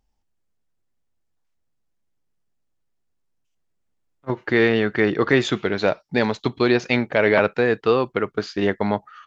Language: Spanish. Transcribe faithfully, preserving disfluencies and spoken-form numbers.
Ok, ok, ok, súper. O sea, digamos, tú podrías encargarte de todo, pero pues sería como